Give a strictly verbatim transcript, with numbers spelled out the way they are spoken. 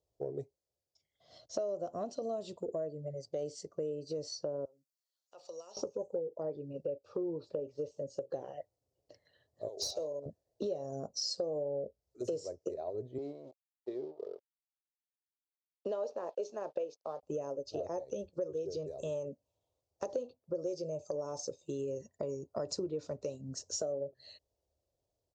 for me? So the ontological argument is basically just uh, a philosophical argument that proves the existence of God. Oh, wow. So, yeah, so... This is like theology, too? Or? No, it's not. It's not based on theology. Okay. I think religion and... I think religion and philosophy is, are, are two different things. So